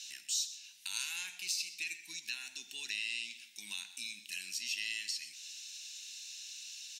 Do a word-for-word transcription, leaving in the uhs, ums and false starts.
Há que se ter cuidado, porém, com a intransigência.